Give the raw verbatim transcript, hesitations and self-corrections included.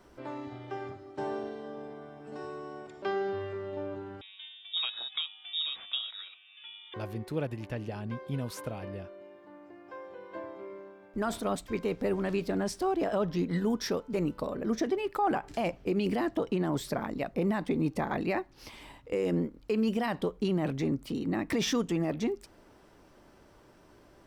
L'avventura degli italiani in Australia. Nostro ospite per Una vita e una storia oggi Lucio De Nicola. Lucio De Nicola è emigrato in Australia, è nato in Italia, è emigrato in Argentina, cresciuto in Argentina.